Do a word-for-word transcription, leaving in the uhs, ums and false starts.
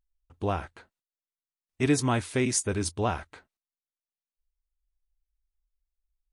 Black. It is my face that is black.